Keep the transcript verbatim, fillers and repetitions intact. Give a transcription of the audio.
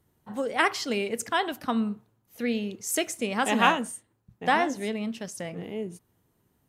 Well, actually, it's kind of come three sixty, hasn't it? It has. It that has. is really interesting. It is.